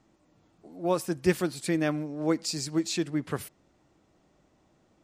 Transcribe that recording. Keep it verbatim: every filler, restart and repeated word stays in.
what's the difference between them? Which is which should we prefer?